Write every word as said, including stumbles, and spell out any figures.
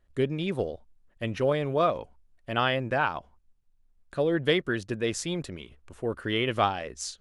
good and evil, and joy and woe, and I and thou. Colored vapors did they seem to me before creative eyes.